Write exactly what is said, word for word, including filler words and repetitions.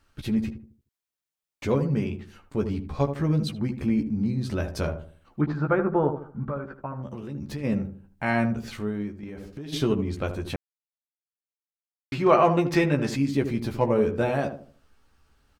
opportunity. Join me for the Podfluence Weekly newsletter, which is available both on LinkedIn and through the official newsletter channel. If you are on LinkedIn and it's easier for you to follow there,